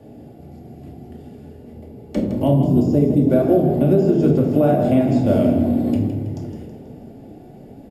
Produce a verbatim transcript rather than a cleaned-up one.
Onto the safety bevel, and this is just a flat handstone.